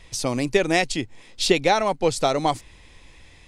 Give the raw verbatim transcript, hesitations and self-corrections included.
Na internet, chegaram a postar uma